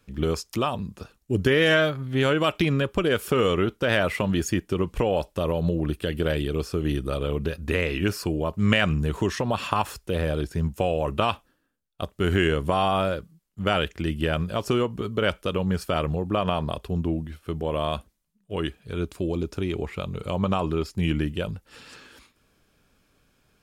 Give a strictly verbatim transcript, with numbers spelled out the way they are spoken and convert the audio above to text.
glöst land. Och det, vi har ju varit inne på det förut, det här som vi sitter och pratar om olika grejer och så vidare. Och det, det är ju så att människor som har haft det här i sin vardag, att behöva verkligen, alltså jag berättade om min svärmor bland annat, hon dog för bara, oj, är det två eller tre år sedan nu? Ja, men alldeles nyligen.